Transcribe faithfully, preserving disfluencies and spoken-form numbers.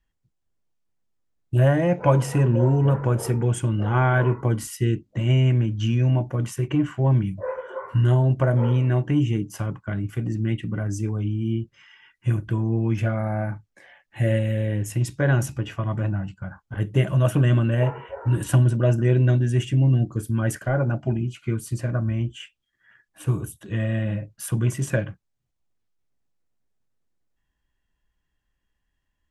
É, pode ser Lula, pode ser Bolsonaro, pode ser Temer, Dilma, pode ser quem for, amigo. Não, para mim não tem jeito, sabe, cara? Infelizmente o Brasil aí, eu tô já é, sem esperança, para te falar a verdade, cara. Aí tem o nosso lema, né? Somos brasileiros, não desistimos nunca. Mas, cara, na política, eu sinceramente sou, é, sou bem sincero.